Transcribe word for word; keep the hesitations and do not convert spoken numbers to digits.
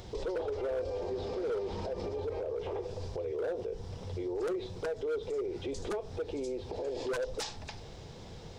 The soldier grasped his quills, acting as a parachute. When he landed, he raced back to his cage. He dropped the keys and dropped